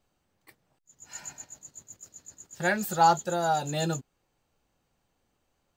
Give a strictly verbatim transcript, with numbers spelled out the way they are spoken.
friends రాత్రి నేను